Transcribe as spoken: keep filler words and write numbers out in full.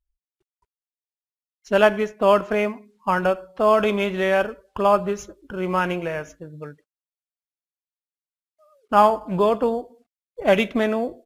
Select this third frame on the third image layer, close this remaining layers visibility. Now go to edit menu